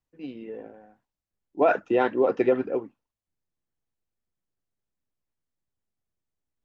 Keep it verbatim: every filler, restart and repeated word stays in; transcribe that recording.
دي وقت يعني وقت جامد قوي.